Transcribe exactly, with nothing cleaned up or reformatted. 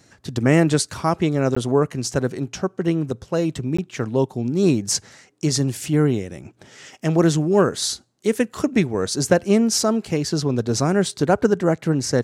To demand just copying another's work instead of interpreting the play to meet your local needs is infuriating. And what is worse, if it could be worse, is that in some cases when the designer stood up to the director and said,